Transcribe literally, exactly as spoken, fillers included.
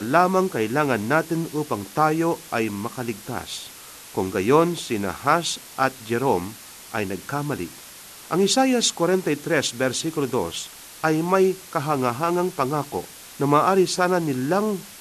lamang kailangan natin upang tayo ay makaligtas. Kung gayon, sina Has at Jerome ay nagkamali. Ang Isaias forty-three, versikulo two, ay may kahangahangang pangako na maaari sana nilang